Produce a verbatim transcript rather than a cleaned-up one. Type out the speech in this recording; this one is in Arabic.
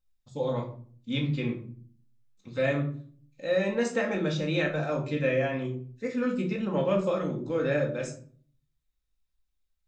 فقراء يمكن، فاهم؟ آه، الناس تعمل مشاريع بقى وكده، يعني في حلول كتير لموضوع الفقر والجوع ده بس.